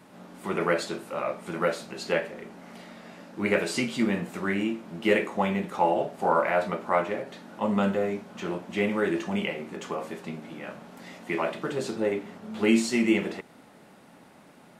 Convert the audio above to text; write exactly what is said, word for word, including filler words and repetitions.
for the rest of uh, for the rest of this decade. We have a C Q N three Get Acquainted call for our asthma project on Monday, January the twenty-eighth at twelve fifteen p m If you'd like to participate, please see the invitation.